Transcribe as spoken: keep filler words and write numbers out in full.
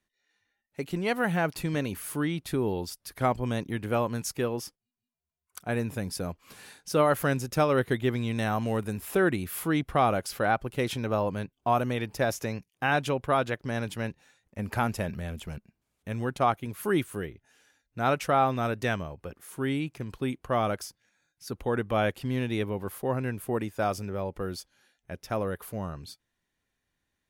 Hey, can you ever have too many free tools to complement your development skills? I didn't think so. So our friends at Telerik are giving you now more than thirty free products for application development, automated testing, agile project management, and content management. And we're talking free, free. Not a trial, not a demo, but free, complete products supported by a community of over four hundred forty thousand developers at Telerik forums.